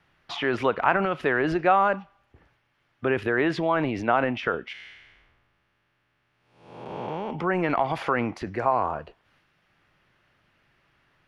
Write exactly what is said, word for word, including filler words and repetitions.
posture is, look, I don't know if there is a God, but if there is one, he's not in church. Bring an offering to God.